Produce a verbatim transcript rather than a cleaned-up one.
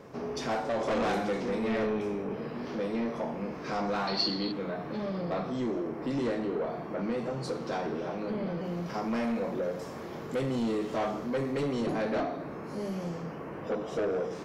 ชัดเราประมาณหนึ่งในแง่ในแง่ของไทม์ไลน์ชีวิตนะตอนที่อยู่ที่เรียนอยู่อ่ะมันไม่ต้องสนใจอยู่แล้วเงินทำแม่งหมดเลยไม่มีตอนไม่ไม่มีอะไรแบบโหด